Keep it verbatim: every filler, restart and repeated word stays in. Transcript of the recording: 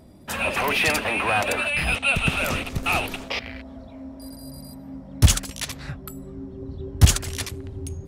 Approach him and grab him. As necessary. Out.